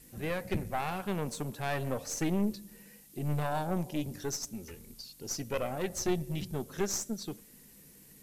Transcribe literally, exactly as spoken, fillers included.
Werken waren und zum Teil noch sind, enorm gegen Christen sind. Dass sie bereit sind, nicht nur Christen zu